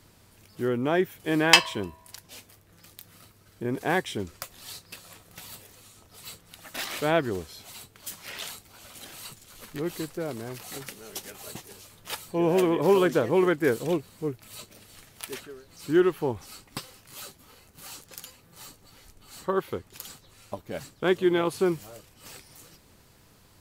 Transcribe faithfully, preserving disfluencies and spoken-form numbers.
You're a knife in action. In action. Fabulous. Look at that, man. Hold it, hold it, hold it like that. Hold it right there. Hold, hold it. Beautiful. Perfect. Okay. Thank you, Nelson.